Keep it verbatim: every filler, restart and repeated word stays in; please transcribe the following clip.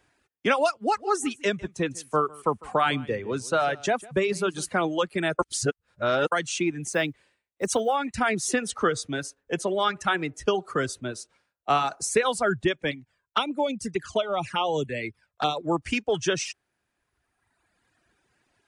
You know, what What was the impotence for, for Prime Day? Was uh, Jeff Bezos just kind of looking at the uh, spreadsheet and saying, it's a long time since Christmas. It's a long time until Christmas. Uh, sales are dipping. I'm going to declare a holiday uh, where people just